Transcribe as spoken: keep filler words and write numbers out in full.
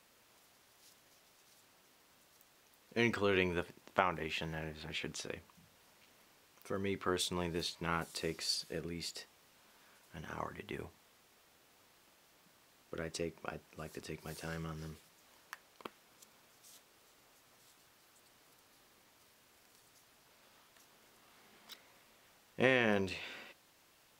Including the foundation, that is, I should say. For me personally, this knot takes at least an hour to do. But I take, I like to take my time on them. And